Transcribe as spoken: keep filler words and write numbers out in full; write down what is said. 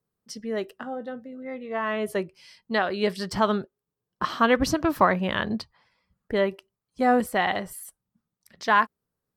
to be like, oh, don't be weird, you guys. Like, no, you have to tell them one hundred percent beforehand. Be like, yo, sis, Jack